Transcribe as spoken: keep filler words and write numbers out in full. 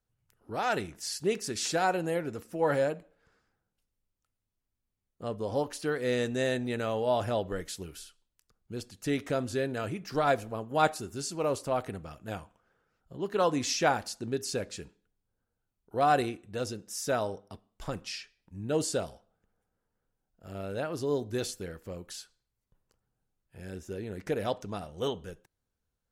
Roddy sneaks a shot in there to the forehead of the Hulkster, and then, you know, all hell breaks loose. Mister T comes in. Now, he drives. Well, watch this. This is what I was talking about. Now, look at all these shots, the midsection. Roddy doesn't sell a punch. No sell. Uh, that was a little diss there, folks. As, uh, you know, he could have helped him out a little bit.